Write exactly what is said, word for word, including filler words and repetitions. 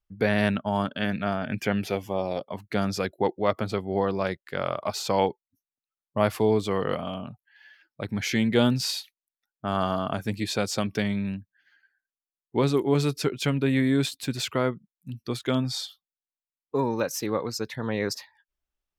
ban on in uh, in terms of uh, of guns like what weapons of war like uh, assault rifles or uh, like machine guns. Uh, I think you said something. Was it was a ter- term that you used to describe those guns? Oh, let's see, what was the term I used?